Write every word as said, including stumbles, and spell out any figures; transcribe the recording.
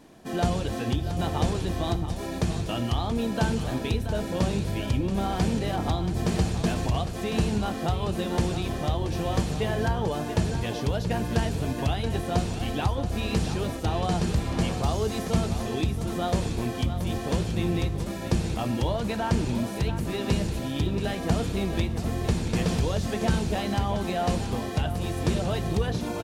Plauderte nicht nach Hause fand, da nahm ihn dann sein bester Freund wie immer an der Hand. Er brachte ihn nach Hause, wo die Frau schon auf der Lauer. Der schorsch ganz leid zum Freund gesagt, ich glaub, die ist schon sauer. Die Frau, die sagt, so ist es auch und gibt sich trotzdem nicht. Am Morgen dann um sechs Uhr wird sie ihn gleich aus dem Bett. Der Schorsch bekam kein Auge auf, doch das ist ihr heut wurscht.